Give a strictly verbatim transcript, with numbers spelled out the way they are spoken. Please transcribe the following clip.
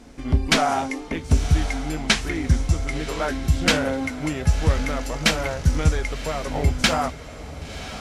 Fly, exhibition in Mercedes, cause a nigga like to shine. We in front, not behind, none at the bottom, on top.